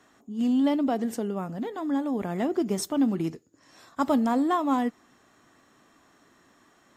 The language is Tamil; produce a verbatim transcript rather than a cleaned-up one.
இல்லைன்னு பதில் சொல்லுவாங்கன்னு நம்மளால ஒரு அளவுக்கு கெஸ் பண்ண முடியுது. அப்போ நல்லா வாழ்